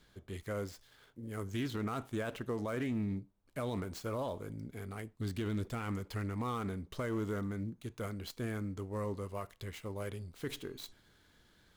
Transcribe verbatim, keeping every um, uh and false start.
because, you know, these were not theatrical lighting elements at all. And, and I was given the time to turn them on and play with them and get to understand the world of architectural lighting fixtures.